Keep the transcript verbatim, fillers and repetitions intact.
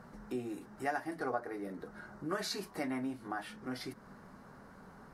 y ya la gente lo va creyendo. No existen enigmas, no existen